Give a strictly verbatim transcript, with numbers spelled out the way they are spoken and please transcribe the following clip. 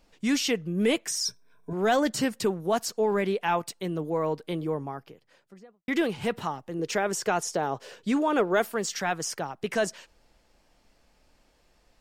You should mix relative to what's already out in the world in your market. For example, if you're doing hip hop in the Travis Scott style, you want to reference Travis Scott because